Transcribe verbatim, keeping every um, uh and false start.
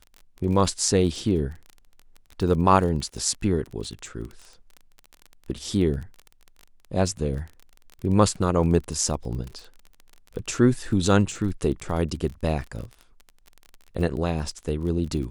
We must say here, to the moderns the spirit was a truth. But here, as there, we must not omit the supplement, a truth whose untruth they tried to get back of, and at last they really do.